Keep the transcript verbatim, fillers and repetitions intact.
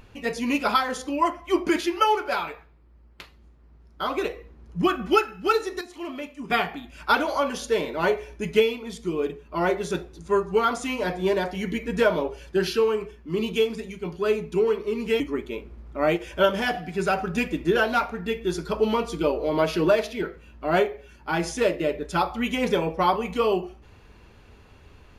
that's unique, a higher score, you bitch and moan about it. I don't get it. What what what is it that's gonna make you happy? I don't understand. All right, the game is good. All right, there's a for what I'm seeing at the end after you beat the demo, they're showing mini games that you can play during in-game. Great game. All right, and I'm happy because I predicted. Did I not predict this a couple months ago on my show last year? All right, I said that the top three games that will probably go